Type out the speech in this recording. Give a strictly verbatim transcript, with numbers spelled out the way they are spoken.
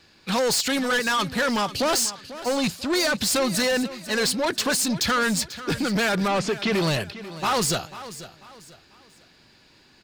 Whole streaming right now on Paramount Plus. Only three episodes in, and there's more twists and turns than the Mad Mouse at Kittyland. Wowza.